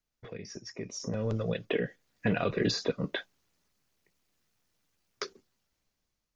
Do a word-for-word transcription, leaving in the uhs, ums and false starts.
Places get snow in the winter and others don't.